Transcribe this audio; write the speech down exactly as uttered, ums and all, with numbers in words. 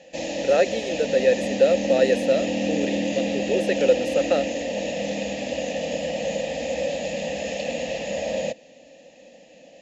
ರಾಗಿಯಿಂದ ತಯಾರಿಸಿದ ಪಾಯಸ, ಪೂರಿ ಮತ್ತು ದೋಸೆಗಳನ್ನು ಸಹ